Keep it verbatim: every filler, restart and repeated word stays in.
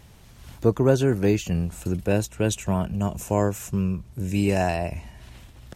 Book a reservation for the best restaurant not far from V I